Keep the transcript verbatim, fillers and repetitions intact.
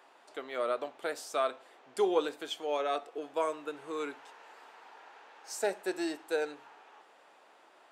ska de göra. De pressar, dåligt försvarat och Vandenhurk sätter dit den.